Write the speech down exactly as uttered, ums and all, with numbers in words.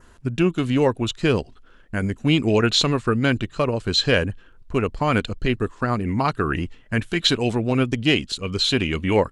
The Duke of York was killed, and the Queen ordered some of her men to cut off his head, put upon it a paper crown in mockery, and fix it over one of the gates of the city of York.